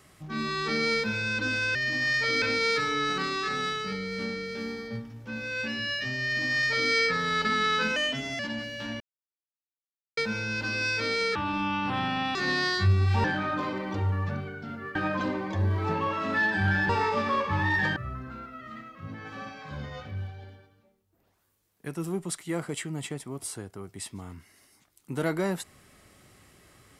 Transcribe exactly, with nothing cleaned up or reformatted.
Этот выпуск я хочу начать вот с этого письма. Дорогая...